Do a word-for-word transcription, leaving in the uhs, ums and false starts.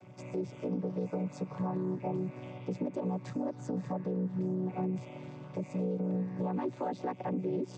sich in Bewegung zu kommen, um dich mit der Natur zu verbinden. Und deswegen, ja, mein Vorschlag an dich,